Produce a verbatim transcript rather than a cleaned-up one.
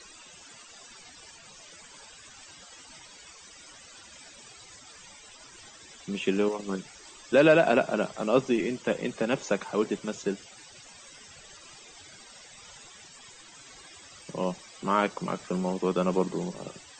مش اللي هو عمل. لا لا لا لا لا، انا قصدي انت انت نفسك حاولت تمثل. اه، معاك معاك في الموضوع ده، انا برضو